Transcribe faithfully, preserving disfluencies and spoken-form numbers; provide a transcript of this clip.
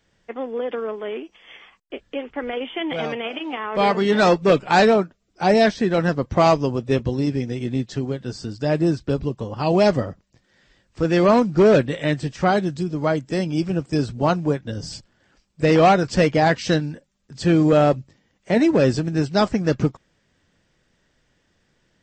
literally, information well, emanating out. Barbara, you know, look, I don't, I actually don't have a problem with their believing that you need two witnesses. That is biblical. However, for their own good and to try to do the right thing, even if there's one witness, they ought to take action to, uh, anyways. I mean, there's nothing that. Pre-